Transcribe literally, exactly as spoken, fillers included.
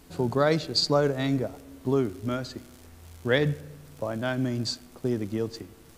full, gracious, slow to anger, blue, mercy. Red, by no means clear the guilty.